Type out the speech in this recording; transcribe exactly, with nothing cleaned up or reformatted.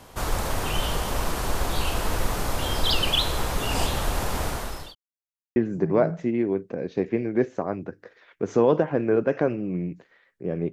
مم. دلوقتي وانت شايفين لسه عندك، بس واضح ان ده كان يعني